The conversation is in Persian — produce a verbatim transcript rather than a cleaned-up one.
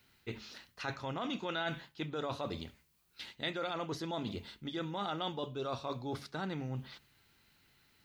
تکانا میکنن که براخا بگیم. یعنی داره الان بسه ما میگه میگه ما الان با براخا گفتنمون